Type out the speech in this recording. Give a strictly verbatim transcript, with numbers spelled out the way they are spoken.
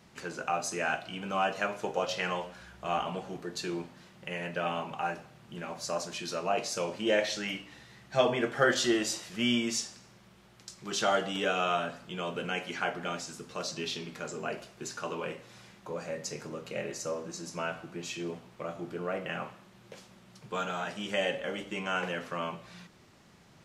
because obviously I, even though I have a football channel, uh, I'm a hooper too, and um, I you know saw some shoes I liked. So he actually helped me to purchase these, which are the uh, you know the Nike Hyperdunks. Is the Plus edition because I like this colorway. Go ahead and take a look at it. So this is my hooping shoe, what I hoop in right now. But uh, he had everything on there from